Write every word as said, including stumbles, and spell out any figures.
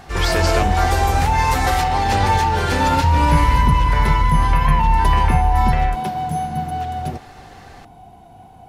System.